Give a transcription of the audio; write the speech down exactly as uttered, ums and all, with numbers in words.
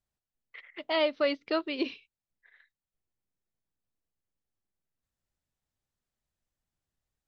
É, e foi isso que eu vi.